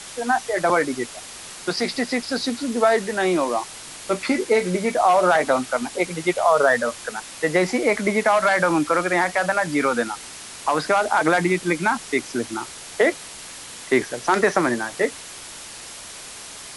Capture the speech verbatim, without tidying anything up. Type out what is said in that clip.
है ना, ये डबल डिजिट है, तो सिक्सटी सिक्स से सिक्स डिवाइड नहीं होगा, तो फिर एक डिजिट और राइट डाउन करना, एक डिजिट और राइट डाउन करना। तो जैसे ही एक डिजिट और राइट डाउन करोगे तो यहाँ क्या देना, जीरो देना, और उसके बाद अगला डिजिट लिखना, सिक्स लिखना। ठीक ठीक सर, शांति समझना है। ठीक।